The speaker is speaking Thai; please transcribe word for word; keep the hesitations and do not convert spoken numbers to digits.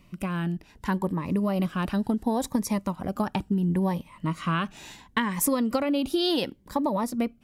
การทางกฎหมายด้วยนะคะทั้งคนโพสต์คนแชร์ต่อแล้วก็แอดมินด้วยนะคะอ่าส่วนกรณีที่เขาบอกว่าจะไป